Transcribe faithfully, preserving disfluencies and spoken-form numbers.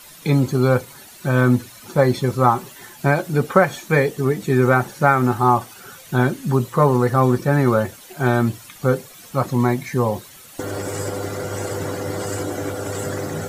into the um, face of that. Uh, the press fit, which is about a thou and a half, uh, would probably hold it anyway, um, but that'll make sure.